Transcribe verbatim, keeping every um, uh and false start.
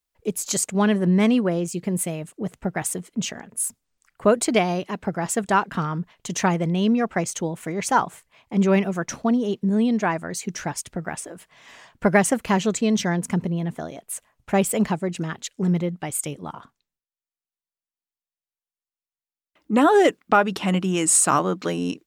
It's just one of the many ways you can save with Progressive Insurance. Quote today at progressive dot com to try the Name Your Price tool for yourself and join over twenty-eight million drivers who trust Progressive. Progressive Casualty Insurance Company and Affiliates. Price and coverage match limited by state law. Now that Bobby Kennedy is solidly